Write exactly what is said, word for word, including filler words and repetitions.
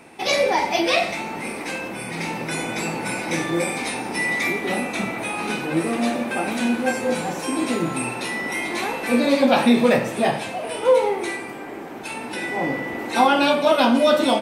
Again, again. Again, again,